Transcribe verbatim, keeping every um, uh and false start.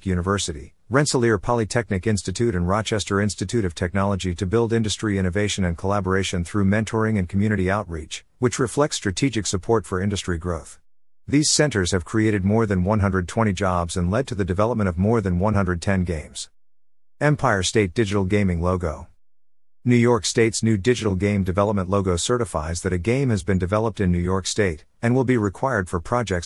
University, Rensselaer Polytechnic Institute and Rochester Institute of Technology to build industry innovation and collaboration through mentoring and community outreach, which reflects strategic support for industry growth. These centers have created more than one hundred twenty jobs and led to the development of more than one hundred ten games. Empire State Digital Gaming Logo. New York State's new digital game development logo certifies that a game has been developed in New York State, and will be required for projects